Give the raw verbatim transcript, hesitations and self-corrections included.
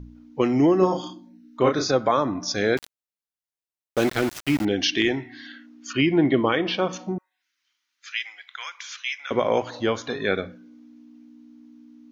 und nur noch Gottes Erbarmen zählt, dann kann Frieden entstehen. Frieden in Gemeinschaften, Frieden mit Gott, Frieden aber auch hier auf der Erde.